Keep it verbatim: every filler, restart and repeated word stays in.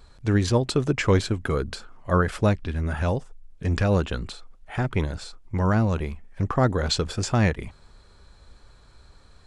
The results of the choice of goods are reflected in the health, intelligence, happiness, morality, and progress of society.